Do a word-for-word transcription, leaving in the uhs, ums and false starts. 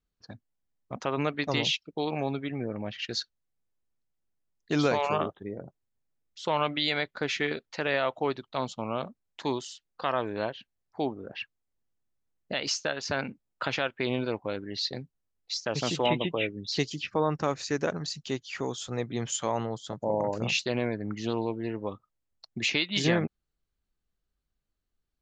Tadında bir Tamam. değişiklik olur mu onu bilmiyorum açıkçası. İlla ki Sonra oluyordur ya. sonra bir yemek kaşığı tereyağı koyduktan sonra tuz, karabiber, pul biber. Ya istersen kaşar peyniri de koyabilirsin. İstersen Peki soğan da kekik, koyabilirsin. kekik falan tavsiye eder misin? Kekik olsun, ne bileyim, soğan olsun falan Oo, filan. hiç denemedim. Güzel olabilir bak. Bir şey diyeceğim. Bizim